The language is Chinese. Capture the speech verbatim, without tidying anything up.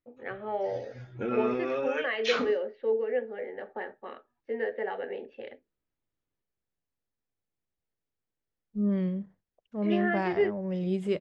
然后我是从呃，来都没有说过任何人的坏话，真的在老板面前。嗯，我对啊，就明白，是我们理解。